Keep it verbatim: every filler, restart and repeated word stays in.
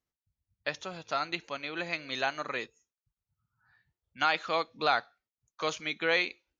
Estos estaban disponibles en Milano Red, Nighthawk Black, Cosmic Grey